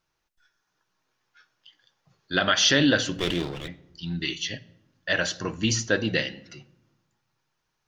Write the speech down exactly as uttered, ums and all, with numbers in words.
La mascella superiore, invece, era sprovvista di denti.